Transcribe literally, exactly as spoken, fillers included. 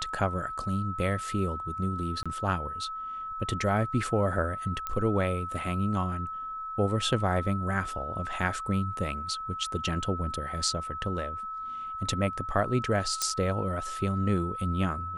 to cover a clean, bare field with new leaves and flowers, but to drive before her and to put away the hanging-on, over-surviving raffle of half-green things which the gentle winter has suffered to live, and to make the partly dressed stale earth feel new and young